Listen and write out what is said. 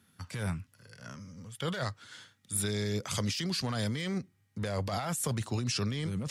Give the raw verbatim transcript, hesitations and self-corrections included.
כן. אז אתה יודע, זה חמישים ושמונה ימים, ב-ארבעה עשר ביקורים שונים.